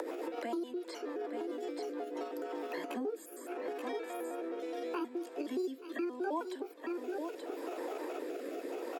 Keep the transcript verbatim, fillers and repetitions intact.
paint, paint, petals, petals, and leave the water, water.